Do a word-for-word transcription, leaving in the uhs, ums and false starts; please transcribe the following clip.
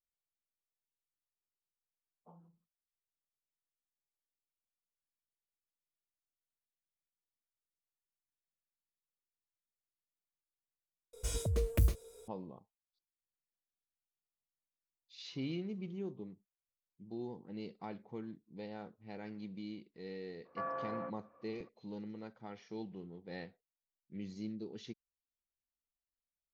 Allah. Şeyini biliyordum. Bu hani alkol veya herhangi bir e, etken madde kullanımına karşı olduğunu ve müziğin de o şekilde